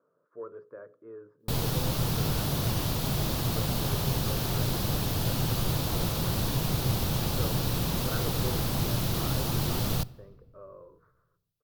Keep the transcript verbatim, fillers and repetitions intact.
for this deck is so when I think of